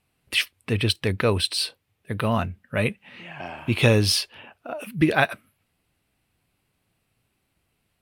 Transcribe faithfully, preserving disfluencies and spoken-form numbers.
they're just, they're ghosts. They're gone. Right. Yeah. Because uh, be, I,